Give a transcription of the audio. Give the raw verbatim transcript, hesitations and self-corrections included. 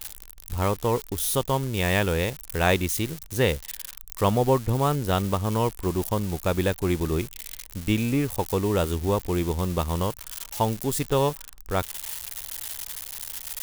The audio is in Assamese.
ভাৰতৰ উচ্চতম ন্যায়ালয়ে ৰায় দিছিল যে ক্ৰমবৰ্ধমান যান-বাহনৰ প্ৰদূষণ মোকাবিলা কৰিবলৈ দিল্লীৰ সকলো ৰাজহুৱা পৰিবহণ বাহনত সংকুচিত প্ৰাক